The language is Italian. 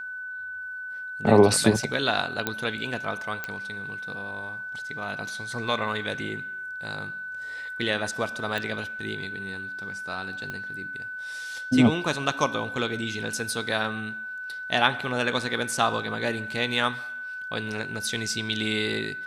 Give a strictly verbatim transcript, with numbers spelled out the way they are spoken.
Roba Addirittura, beh, sì, assurda. quella, la cultura vichinga, tra l'altro, è anche molto, molto particolare. Sono, sono loro no, i veri. Eh, quelli aveva scoperto l'America per primi, quindi è tutta questa leggenda incredibile. Sì, No. comunque sono d'accordo con quello che dici, nel senso che mm, era anche una delle cose che pensavo, che magari in Kenya o in nazioni simili